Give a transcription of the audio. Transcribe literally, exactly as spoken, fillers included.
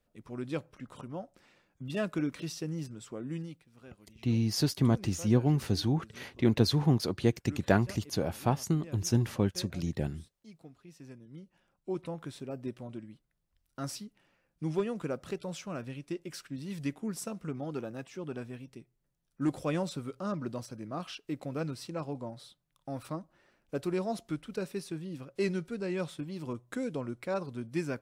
Et pour le dire plus crûment, Die Systematisierung versucht, die Untersuchungsobjekte gedanklich zu erfassen und sinnvoll zu gliedern. Ainsi, nous voyons que la prétention à la vérité exclusive découle simplement de la nature de la vérité. Le croyant se veut humble dans sa démarche et condamne aussi l'arrogance. Enfin, la tolérance peut tout à fait se vivre, et ne peut d'ailleurs se vivre que dans le cadre de désaccords